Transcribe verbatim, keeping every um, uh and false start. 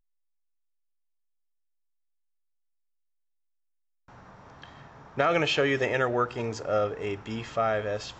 Now I'm going to show you the inner workings of a B five S